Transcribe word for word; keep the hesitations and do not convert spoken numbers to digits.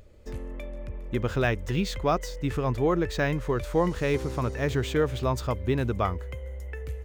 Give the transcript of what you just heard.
Je begeleidt drie squads die verantwoordelijk zijn voor het vormgeven van het Azure Service landschap binnen de bank.